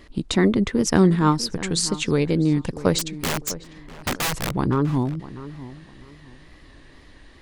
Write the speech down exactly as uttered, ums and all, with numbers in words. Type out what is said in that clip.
He turned into his own house, which was situated near the cloister gates, and Arthur went on home.